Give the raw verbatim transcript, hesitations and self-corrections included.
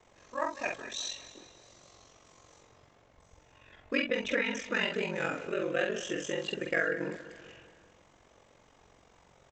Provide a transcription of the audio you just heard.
raw peppers. We've been transplanting uh, little lettuces into the garden.